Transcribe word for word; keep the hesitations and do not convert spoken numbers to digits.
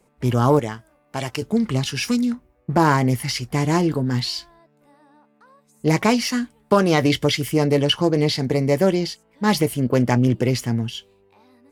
Pero ahora, para que cumpla su sueño, va a necesitar algo más. La Caixa pone a disposición de los jóvenes emprendedores más de cincuenta mil préstamos.